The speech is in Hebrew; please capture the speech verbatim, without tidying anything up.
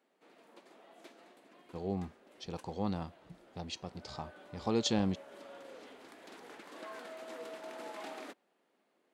חירום של הקורונה, והמשפט נדחה. יכול להיות שהם...